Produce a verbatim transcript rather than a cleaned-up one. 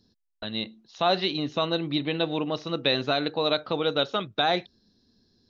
Hani sadece insanların birbirine vurmasını benzerlik olarak kabul edersem belki